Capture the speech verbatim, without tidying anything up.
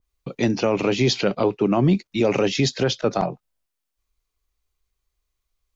entre el registre autonòmic i el registre estatal.